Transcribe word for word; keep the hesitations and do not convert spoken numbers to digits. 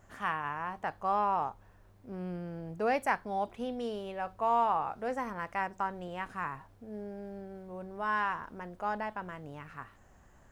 ค่ะแต่ก็ด้วยจากงบที่มีแล้วก็ด้วยสถานการณ์ตอนนี้อะค่ะรุ้นว่ามันก็ได้ประมาณนี้ค่ะ